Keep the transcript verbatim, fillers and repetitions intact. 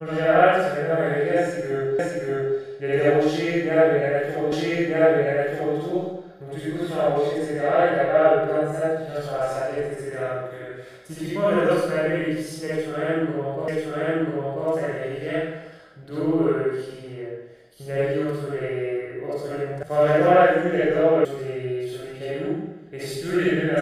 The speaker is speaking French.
En général, ce qui est bien avec les glaces, c'est qu'il y a des rochers, de l'herbe, de la nature rocher, de l'herbe, de la nature autour. Donc du coup, sur un rocher, et cetera, il n'y a pas plein de sable qui vient sur la sarriette, et cetera. Donc euh, typiquement, j'adore ce qu'on appelle les piscines naturelles ou encore naturelles ou encore des rivières d'eau euh, qui, qui naviguent entre les, entre les montagnes. Enfin, j'adore la vue, j'adore sur les, sur les cailloux. Et si tu veux, les mêmes